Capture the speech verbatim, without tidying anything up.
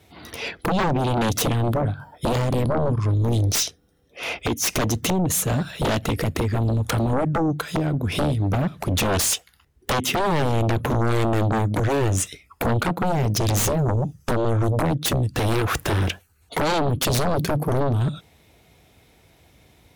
Buri yabaire nakirambura yareeba omuriro mwingi ekikagitiinisa yateekateeka ngu mukama w'eduuka yaguhemba kugyotsya takiro yayenda kurwana ngu eguraaze kwonka ku yagirizeho omuriro gwacumita yehutaara kwayamukiza omutwe kuruma